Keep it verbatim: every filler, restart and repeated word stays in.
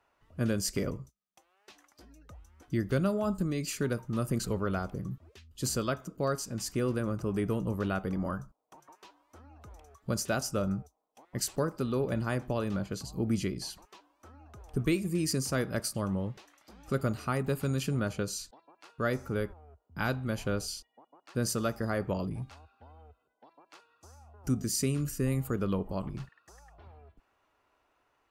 and then scale. You're gonna want to make sure that nothing's overlapping. Just select the parts and scale them until they don't overlap anymore. Once that's done, export the low and high poly meshes as O B Js. To bake these inside Xnormal, click on High Definition Meshes, right click, Add Meshes, then select your high poly. Do the same thing for the low poly.